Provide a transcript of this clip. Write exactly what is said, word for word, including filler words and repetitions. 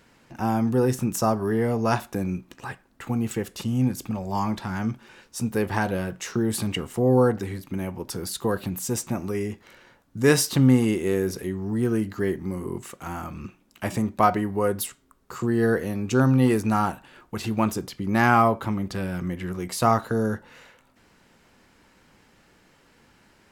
Um, really, since Saborio left in like twenty fifteen, it's been a long time since they've had a true center forward who's been able to score consistently. This, to me, is a really great move. Um, I think Bobby Wood's career in Germany is not what he wants it to be now, coming to Major League Soccer.